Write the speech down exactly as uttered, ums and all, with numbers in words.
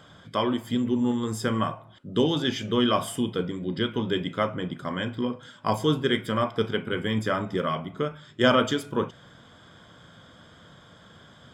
Spitalului fiind unul însemnat. douăzeci și doi la sută din bugetul dedicat medicamentelor a fost direcționat către prevenția antirabică, iar acest proces